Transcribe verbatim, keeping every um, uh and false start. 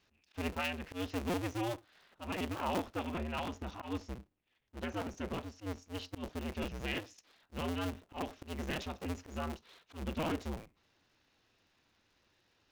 für die feiernde Kirche sowieso, aber eben auch darüber hinaus nach außen. Und deshalb ist der Gottesdienst nicht nur für die Kirche selbst, sondern auch für die Gesellschaft insgesamt von Bedeutung.